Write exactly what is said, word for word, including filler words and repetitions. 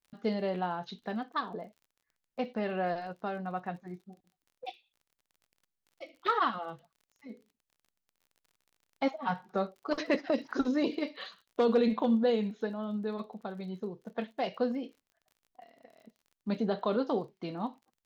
Mantenere la città natale e per fare una vacanza di fu sì. E ah! Sì. Esatto, co così tolgo le incombenze, no, non devo occuparmi di tutto. Perfe così, ehm, metti d'accordo tutti, no?